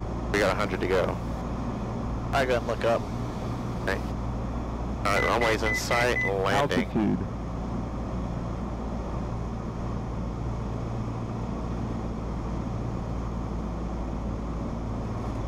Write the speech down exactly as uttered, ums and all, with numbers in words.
We got a hundred to go. I gotta look up. Okay. Alright, runway's in sight, landing. Altitude.